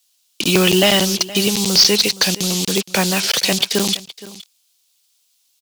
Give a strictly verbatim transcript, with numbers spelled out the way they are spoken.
Your Land iri mu zerekanwe muri Pan African Film.